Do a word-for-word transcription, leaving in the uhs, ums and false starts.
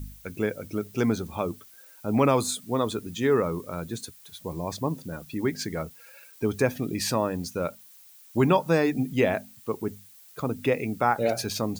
a, gl- a gl- glimmers of hope. And when I was when I was at the Giro uh, just to, just well last month now, a few weeks ago, there was definitely signs that we're not there yet, but we're kind of getting back yeah. to some